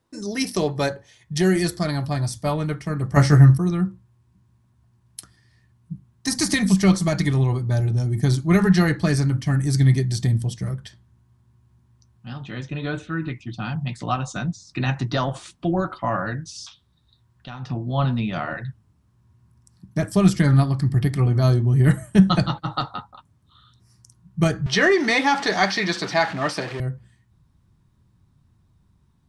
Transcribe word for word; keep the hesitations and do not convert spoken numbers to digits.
lethal, but Jerry is planning on playing a spell end of turn to pressure him further. This Disdainful Stroke's about to get a little bit better, though, because whatever Jerry plays end of turn is going to get Disdainful Stroked. Well, Jerry's going to go through Dig Through Time. Makes a lot of sense. He's going to have to delve four cards down to one in the yard. That Flooded Strand not looking particularly valuable here. But Jerry may have to actually just attack Narset here.